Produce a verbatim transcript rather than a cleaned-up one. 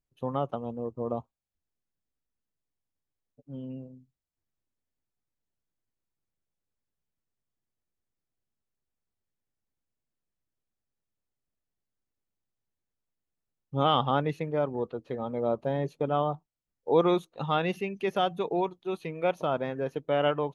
सुना था मैंने वो थोड़ा। हम्म। हाँ, हानि सिंह यार बहुत अच्छे गाने गाते हैं। इसके अलावा और उस हानि सिंह के साथ जो और जो सिंगर्स आ रहे हैं, जैसे पैराडॉक्स